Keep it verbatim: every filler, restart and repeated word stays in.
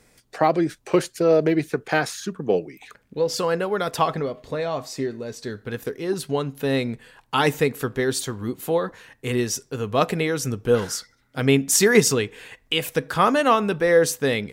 probably pushed to maybe to past Super Bowl week. Well, so I know we're not talking about playoffs here, Lester, but if there is one thing I think for Bears to root for, it is the Buccaneers and the Bills. I mean, seriously, if the comment on the Bears thing